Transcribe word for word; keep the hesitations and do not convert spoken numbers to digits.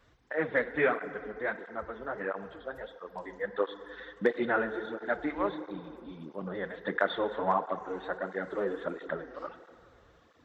Efectivamente, efectivamente, es una persona que lleva muchos años en los movimientos vecinales y asociativos y, y bueno, y en este caso formaba parte de esa candidatura y de esa lista electoral.